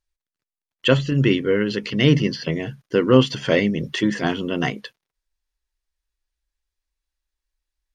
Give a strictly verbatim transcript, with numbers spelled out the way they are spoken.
Justin Bieber is a Canadian singer that rose to fame in two thousand eight.